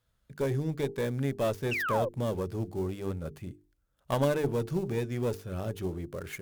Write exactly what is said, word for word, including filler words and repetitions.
કહ્યું કે તેમની પાસે સ્ટોકમાં વધુ ગોળીઓ નથી. અમારે વધુ બે દિવસ રાહ જોવી પડશે.